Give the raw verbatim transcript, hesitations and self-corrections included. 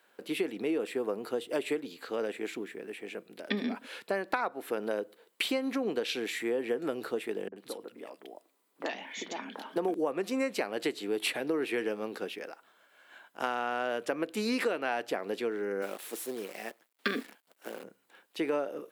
的确里面有学文科呃学理科的，学数学的，学什么的，对吧？嗯、但是大部分呢偏重的是学人文科学的人走的比较多。对，是这样的。那么我们今天讲的这几位全都是学人文科学的。呃，咱们第一个呢讲的就是傅斯年。嗯。呃，这个